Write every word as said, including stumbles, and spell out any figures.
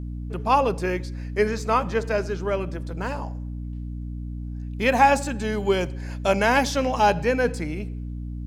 to politics, and it's not just as is relative to now. It has to do with a national identity